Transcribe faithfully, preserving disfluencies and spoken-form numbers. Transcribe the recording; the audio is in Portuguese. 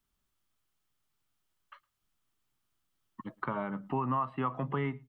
Cara, pô, nossa, eu acompanhei